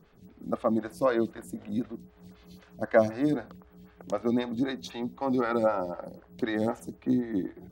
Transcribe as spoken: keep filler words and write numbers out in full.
na família só eu ter seguido a carreira, mas eu lembro direitinho quando eu era criança que